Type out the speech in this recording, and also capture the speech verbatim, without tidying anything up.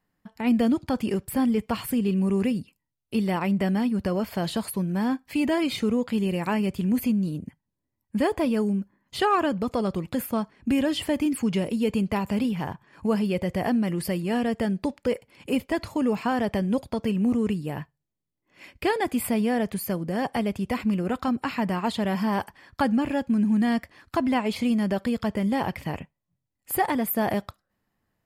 عند نقطة إبسان للتحصيل المروري، إلا عندما يتوفى شخص ما في دار الشروق لرعاية المسنين. ذات يوم شعرت بطلة القصة برجفة فجائية تعتريها وهي تتأمل سيارة تبطئ إذ تدخل حارة النقطة المرورية. كانت السيارة السوداء التي تحمل رقم أحد عشر هاء قد مرت من هناك قبل عشرين دقيقة لا أكثر. سأل السائق: